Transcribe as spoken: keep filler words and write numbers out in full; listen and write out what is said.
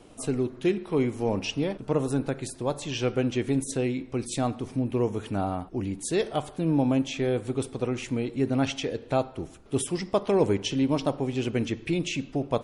w celu tylko i wyłącznie doprowadzenia do takiej sytuacji, że będzie więcej policjantów mundurowych na ulicy, a w tym momencie wygospodarowaliśmy jedenaście etatów do służby patrolowej, czyli można powiedzieć, że będzie pięć i pół patroli